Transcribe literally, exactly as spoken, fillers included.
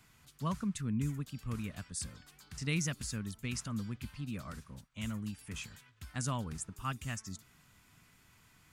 Welcome to a new Wikipedia episode. Today's episode is based on the Wikipedia article, Anna Lee Fisher. As always, the podcast is